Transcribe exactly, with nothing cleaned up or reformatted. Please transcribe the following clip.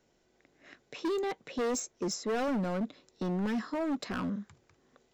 Peanut paste is well known in my hometown.